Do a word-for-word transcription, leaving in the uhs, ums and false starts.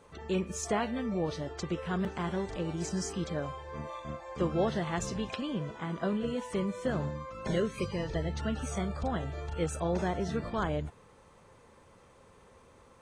in stagnant water to become an adult Aedes mosquito. The water has to be clean, and only a thin film, no thicker than a twenty cent coin, is all that is required.